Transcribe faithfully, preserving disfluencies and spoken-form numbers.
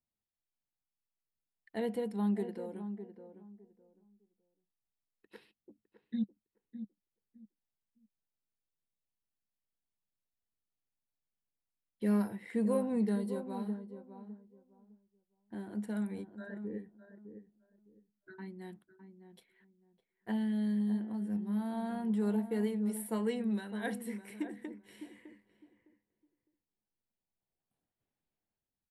Evet evet, Van Gölü doğru. Ya Hugo muydu acaba? Ha, tamam, iyi bari. Aynen. Ee, o zaman coğrafya değil, bir salayım ben artık.